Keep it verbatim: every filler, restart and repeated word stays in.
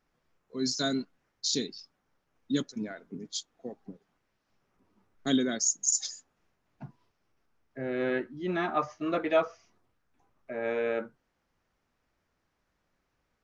O yüzden şey yapın yani bunu, hiç korkmayın. Halledersiniz. Ee, yine aslında biraz e,